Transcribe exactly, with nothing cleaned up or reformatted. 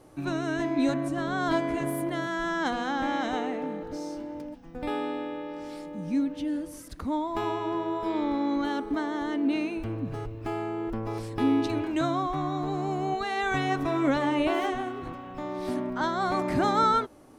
Even your darkest night, you just call out my name, and you know wherever I am, I'll come.